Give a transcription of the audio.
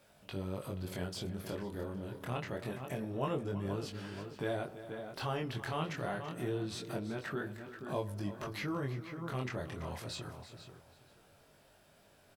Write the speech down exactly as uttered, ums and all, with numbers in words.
Uh, of defense in the federal government contract. And, and one of them is that time to contract is a metric of the procuring contracting officer.